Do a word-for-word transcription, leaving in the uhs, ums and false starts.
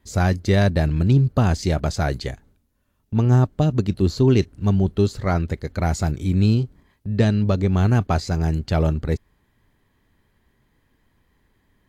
saja dan menimpa siapa saja. Mengapa begitu sulit memutus rantai kekerasan ini dan bagaimana pasangan calon presiden